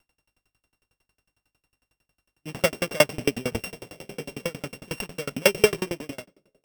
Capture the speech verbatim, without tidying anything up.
Dikkatli takip ediyoruz. Ne diyor bunu buna?